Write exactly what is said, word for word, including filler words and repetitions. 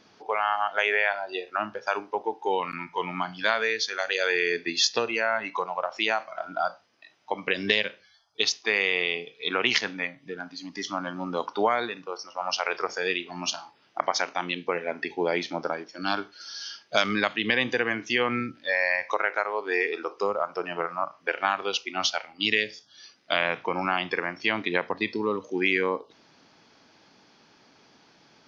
Un poco la, la idea ayer, ¿no? Empezar un poco con, con humanidades, el área de, de historia, iconografía, para a, comprender este el origen de, del antisemitismo en el mundo actual. Entonces nos vamos a retroceder y vamos a, a pasar también por el antijudaísmo tradicional. Um, la primera intervención eh, corre a cargo del doctor Antonio Bernardo Espinosa Ramírez, eh, con una intervención que lleva por título El judío